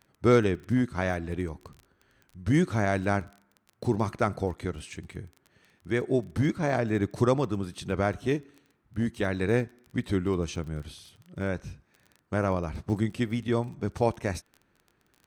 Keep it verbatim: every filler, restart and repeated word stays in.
Böyle büyük hayalleri yok. Büyük hayaller kurmaktan korkuyoruz çünkü. Ve o büyük hayalleri kuramadığımız için de belki büyük yerlere bir türlü ulaşamıyoruz. Evet, merhabalar. Bugünkü videom ve podcast